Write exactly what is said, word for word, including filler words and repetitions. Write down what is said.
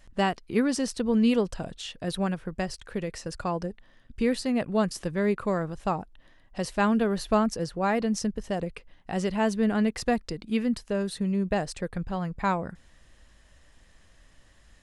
That irresistible needle touch, as one of her best critics has called it, piercing at once the very core of a thought, has found a response as wide and sympathetic as it has been unexpected even to those who knew best her compelling power.